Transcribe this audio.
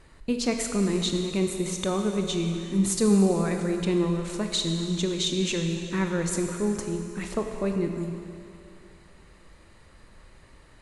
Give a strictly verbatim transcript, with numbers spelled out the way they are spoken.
Each exclamation against this dog of a Jew, and still more every general reflection on Jewish usury, avarice and cruelty, I felt poignantly.